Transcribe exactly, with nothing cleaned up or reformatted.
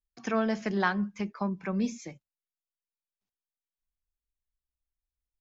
Die Hauptrolle verlangte Kompromisse.